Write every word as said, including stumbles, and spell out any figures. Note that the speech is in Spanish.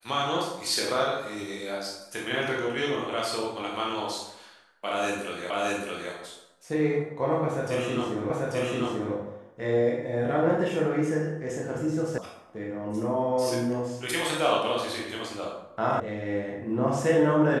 manos y cerrar, eh, as- terminar el recorrido con los brazos, con las manos para adentro, digamos, para adentro, digamos. Sì, conozco ese Tiene unos, ejercicio, tiene unos, ejercicio. Eh, eh, realmente yo lo hice ese ejercicio, pero no, se- no, lo hicimos sentado, perdón, sí, sí, lo hicimos sentado. ah, eh, no sé el nombre